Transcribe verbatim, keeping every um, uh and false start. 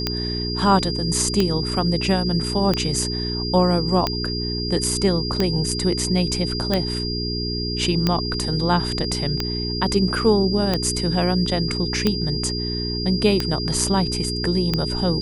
harder than steel from the German forges, or a rock that still clings to its native cliff. She mocked and laughed at him, adding cruel words to her ungentle treatment, and gave not the slightest gleam of hope.